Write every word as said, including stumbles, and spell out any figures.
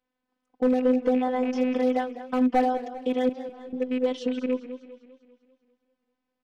Una vintena d'anys enrere, en Perot era el germà de diversos grups.